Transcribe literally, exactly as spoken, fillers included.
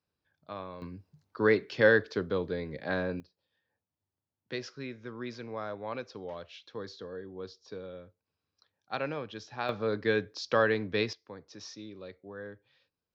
um, great character building, and basically the reason why I wanted to watch Toy Story was to, I don't know, just have a good starting base point to see like where